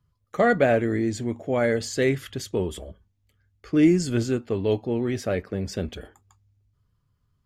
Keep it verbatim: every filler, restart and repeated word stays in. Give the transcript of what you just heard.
Car batteries require safe disposal. Please visit the local recycling center.